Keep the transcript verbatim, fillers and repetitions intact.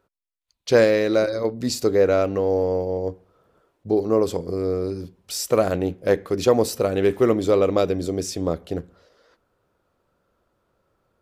Cioè, la- ho visto che erano, boh, non lo so, eh, strani, ecco, diciamo strani, per quello mi sono allarmato e mi sono messo in macchina.